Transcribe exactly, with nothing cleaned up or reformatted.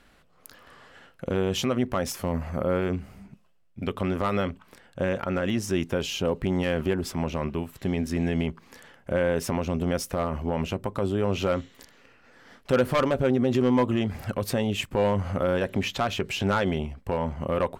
Szanowni Państwo, dokonywane analizy i też opinie wielu samorządów, w tym między innymi samorządu miasta Łomża, pokazują, że tę reformę pewnie będziemy mogli ocenić po jakimś czasie, przynajmniej po roku